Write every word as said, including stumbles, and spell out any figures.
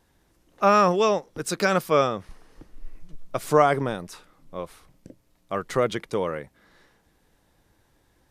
Uh, well, it's a kind of a, a fragment of our trajectory.